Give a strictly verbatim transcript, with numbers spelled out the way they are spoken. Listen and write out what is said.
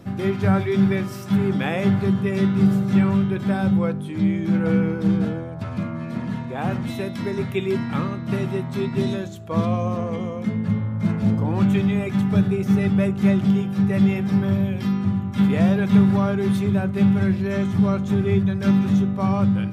déjà l'université maître tes décisions de ta voiture. Garde cette belle équilibre entre tes études et le sport. Continue à exploiter ces belles qualités qui t'animent. Fier de te voir réussir dans tes projets, sois assuré de notre support.